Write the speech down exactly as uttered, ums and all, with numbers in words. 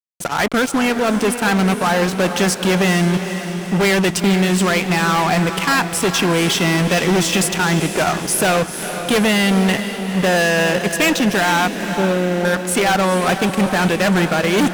I personally have loved his time on the Flyers, but just given where the team is right now and the cap situation, that it was just time to go. So given the expansion draft, Seattle, I think, confounded everybody.